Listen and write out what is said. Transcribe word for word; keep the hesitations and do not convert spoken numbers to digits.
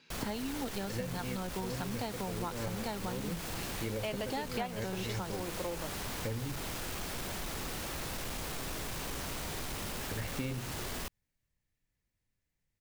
體院沒有成立內部審計部或審計委員，加強對財